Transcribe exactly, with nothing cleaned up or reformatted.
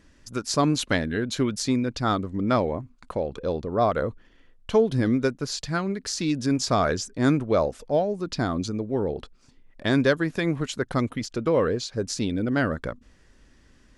that some Spaniards who had seen the town of Manoa, called El Dorado, told him that this town exceeds in size and wealth all the towns in the world, and everything which the conquistadores had seen in America.